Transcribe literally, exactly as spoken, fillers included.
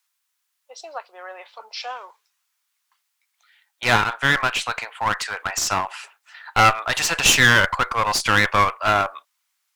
It seems like it'd be really a fun show. Yeah, I'm very much looking forward to it myself. Um, I just had to share a quick little story about um,